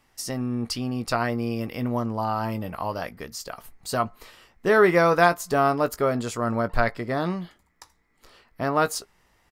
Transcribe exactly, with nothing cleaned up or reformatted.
and teeny tiny and in one line and all that good stuff. So there we go. That's done. Let's go ahead and just run Webpack again. And let's